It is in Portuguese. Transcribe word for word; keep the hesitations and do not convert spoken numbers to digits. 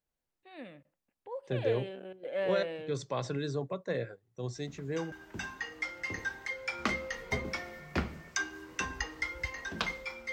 Hum, por quê? entendeu? Ué, porque É, os pássaros eles vão para a terra. Então, se a gente vê um.